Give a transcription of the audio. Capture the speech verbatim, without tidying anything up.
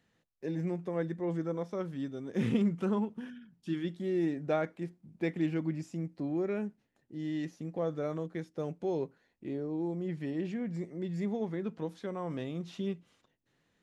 eles não estão ali pra ouvir da nossa vida, né? Então, tive que dar aque- ter aquele jogo de cintura e se enquadrar na questão, pô, eu me vejo des- me desenvolvendo profissionalmente